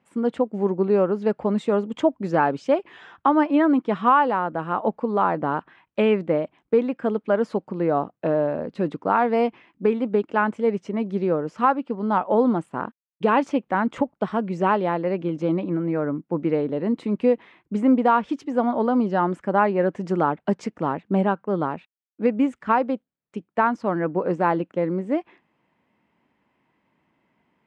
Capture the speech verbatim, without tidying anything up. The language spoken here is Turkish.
aslında çok vurguluyoruz ve konuşuyoruz. Bu çok güzel bir şey. Ama inanın ki hala daha okullarda, evde belli kalıplara sokuluyor e, çocuklar ve belli beklentiler içine giriyoruz. Halbuki bunlar olmasa gerçekten çok daha güzel yerlere geleceğine inanıyorum bu bireylerin. Çünkü bizim bir daha hiçbir zaman olamayacağımız kadar yaratıcılar, açıklar, meraklılar ve biz kaybettikten sonra bu özelliklerimizi